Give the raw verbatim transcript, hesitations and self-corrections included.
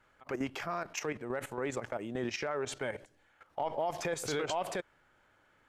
But you can't treat the referees like that. You need to show respect. I've, I've tested it. I've tested